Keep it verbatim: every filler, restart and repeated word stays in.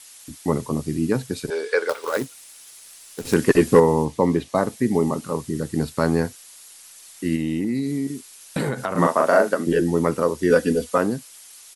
bueno, conocidillas, que es Edgar Wright. Es el que hizo Zombies Party, muy mal traducida aquí en España. Y Arma Fatal, también muy mal traducida aquí en España.